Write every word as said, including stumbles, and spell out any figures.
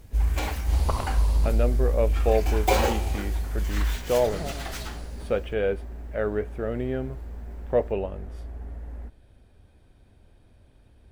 A number of bulbous species produce stolons, such as Erythronium propyllans.